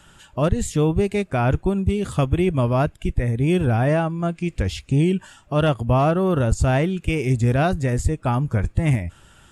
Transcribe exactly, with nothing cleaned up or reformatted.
और इस शोबे के कारकुन भी खबरी मवाद की तहरीर, राय आम्मा की तश्कील और अखबार और रसाइल के इजरास जैसे काम करते हैं।